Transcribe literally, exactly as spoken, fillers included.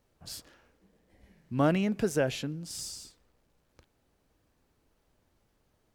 Money and possessions,